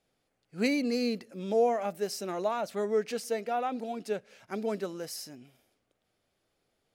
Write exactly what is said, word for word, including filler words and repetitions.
We need more of this in our lives where we're just saying, God, I'm going to, I'm going to listen.